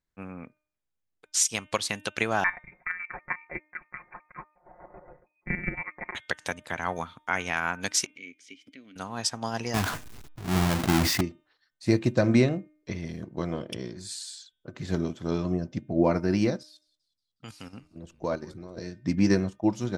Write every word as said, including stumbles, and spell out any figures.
mm, cien por ciento privada. Respecto a Nicaragua, allá no exi- existe, ¿no? Esa modalidad. Ok, sí. Sí, aquí también, eh, bueno, es, aquí se lo, se lo denomina tipo guarderías, Ujú. los cuales, ¿no? Eh, dividen los cursos de